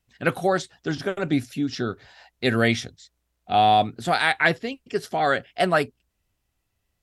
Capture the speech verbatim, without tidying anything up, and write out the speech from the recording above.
And of course, there's going to be future iterations. Um, so I, I think as far as, and like,